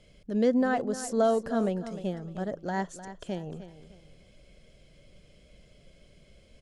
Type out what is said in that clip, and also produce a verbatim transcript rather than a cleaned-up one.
The midnight was slow coming to him, but at last it came.